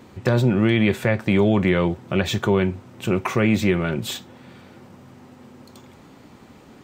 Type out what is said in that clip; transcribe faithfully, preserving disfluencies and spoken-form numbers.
It doesn't really affect the audio unless you go in sort of crazy amounts.